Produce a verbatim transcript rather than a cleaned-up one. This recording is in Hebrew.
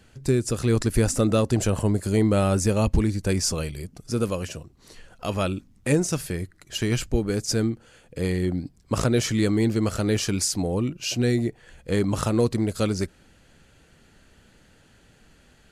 צריך להיות לפי הסטנדרטים שאנחנו מכירים בזירה הפוליטית הישראלית, זה דבר ראשון. אבל אין ספק שיש פה בעצם אה, מחנה של ימין ומחנה של שמאל, שני אה, מחנות, אם נקרא לזה,